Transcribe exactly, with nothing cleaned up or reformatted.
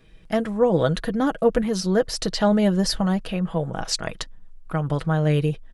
"And Roland could not open his lips to tell me of this when I came home last night," grumbled my lady.